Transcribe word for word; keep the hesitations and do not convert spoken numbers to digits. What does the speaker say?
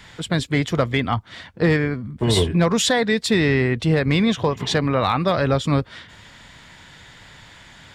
embedsmænds veto, der vinder. Øh, mm. Når du sagde det til de her meningsråd, for eksempel, eller andre, eller sådan noget,